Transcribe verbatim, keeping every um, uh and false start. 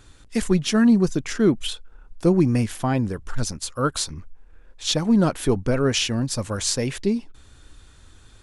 If we journey with the troops, though we may find their presence irksome, shall we not feel better assurance of our safety?